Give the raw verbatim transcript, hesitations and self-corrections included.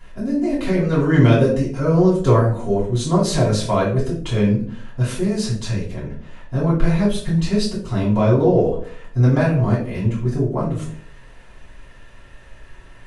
And then there came the rumour that the Earl of Dorincourt was not satisfied with the turn affairs had taken, and would perhaps contest the claim by law, and the matter might end with a wonderful